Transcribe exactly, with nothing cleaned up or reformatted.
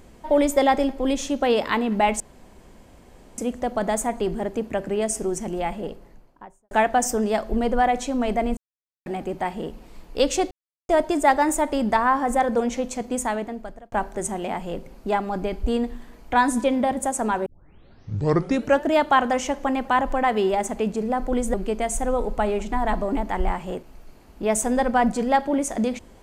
Police दलातील police शिपाई आणि बॅट्स रिक्त पदासाठी भरती प्रक्रिया सुरू झाली आहे। आज सकाळपासून या उमेदवाराची मैदानी करण्यात येत आहे। एकशे तेहतीस जागांसाठी दहा हजार दोनशे छत्तीस आवेदन पत्र प्राप्त झाले आहेत। यामध्ये तीन ट्रान्सजेंडरचा समावेश। भरती प्रक्रिया पारदर्शकपणे पार पडावी यासाठी जिल्हा पोलीस योग्य त्या सर्व उपाययोजना राबवण्यात आल्या आहेत। या संदर्भात जिल्हा पोलीस अधीक्षक